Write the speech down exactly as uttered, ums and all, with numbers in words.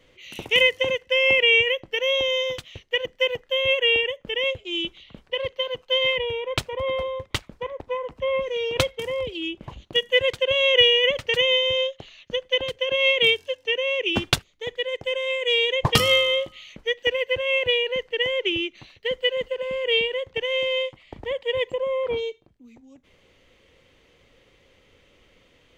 Wait, what?